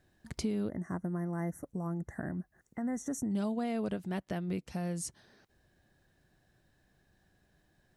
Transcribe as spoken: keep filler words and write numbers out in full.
to and have in my life long term. And there's just no way I would have met them because